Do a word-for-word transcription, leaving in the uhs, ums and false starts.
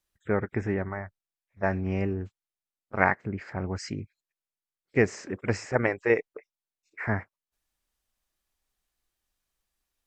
actor que se llama Daniel Radcliffe, algo así, que es eh, precisamente, ajá,